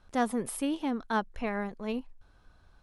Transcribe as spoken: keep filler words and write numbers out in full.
Doesn't see him apparently.